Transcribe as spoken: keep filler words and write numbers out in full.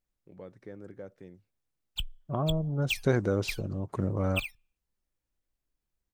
وبعد كده نرجع تاني. اه الناس تهدى، بس انا ممكن ابقى